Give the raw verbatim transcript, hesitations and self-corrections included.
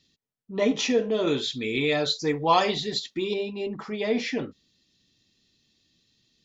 Nature knows me as the wisest being in creation.